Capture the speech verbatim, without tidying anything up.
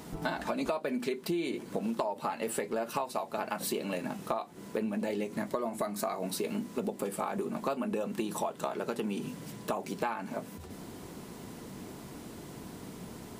อ่าคราวนี้ก็เป็นคลิปที่ผมต่อผ่านเอฟเฟกต์แล้วเข้าเสาการอัดเสียงเลยนะก็เป็นเหมือนไดเรกนะก็ลองฟังซาวของเสียงระบบไฟฟ้าดูนะก็เหมือนเดิมตีคอร์ดก่อนแล้วก็จะมีเกากีตาร์นะครับ